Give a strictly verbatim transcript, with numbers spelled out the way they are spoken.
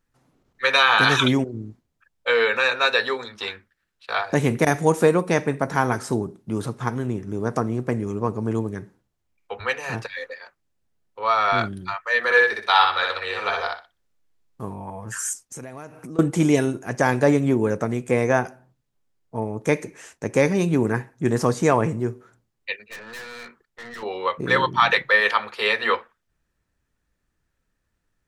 ไม่น่า ก็น่าจะยุ่ง เออน่าน่าจะยุ่งจริงๆใช่แต่เห็นแกโพสต์เฟซว่าแกเป็นประธานหลักสูตรอยู่สักพักนึงนี่หรือว่าตอนนี้เป็นอยู่หรือเปล่าก็ไม่รู้เหมือนกันผมไม่แน่ใจนะเลยครับเพราะว่าอืมอ่าไม่ไม่ได้ติดตามอะไรตรงนี้เท่าไหร่ละอ๋อแสดงว่ารุ่นที่เรียนอาจารย์ก็ยังอยู่แต่ตอนนี้แกก็อ๋อแกแต่แกก็ยังอยู่นะอยู่ในโซเชียลอะเห็นอยู่เห็นเห็นยังยังอยู่แบบเรียกว่าพาเด็กไปทำเคสอยู่